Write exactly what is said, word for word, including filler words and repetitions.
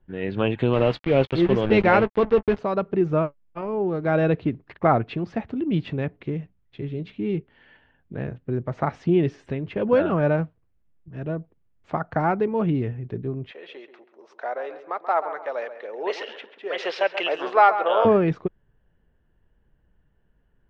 Eles imaginam que é uma das piores para as Eles colônias, pegaram né? todo o pessoal da prisão, a galera que, claro, tinha um certo limite, né? Porque tinha gente que, né, por exemplo, assassino, esses trem não tinha boi, Ah, não. Era, era facada e morria, entendeu? Não tinha jeito. Os caras, eles matavam naquela época. É Mas, outro tipo de mas época. você sabe que eles Mas os não. Ah, ladrões,